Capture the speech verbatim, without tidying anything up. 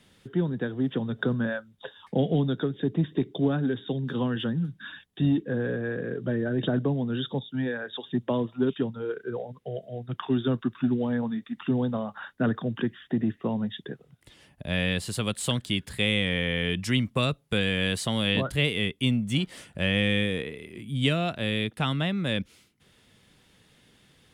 Puis on est arrivé, puis on a comme euh, on, on a comme c'était c'était quoi le son de Grand Gêne. Puis euh, ben avec l'album, on a juste continué euh, sur ces bases-là, puis on a on, on, on a creusé un peu plus loin, on a été plus loin dans, dans la complexité des formes, et cetera. Euh, c'est ça, votre son qui est très euh, dream pop, euh, son euh, ouais. très euh, indie. Il euh, y a euh, quand même. Euh,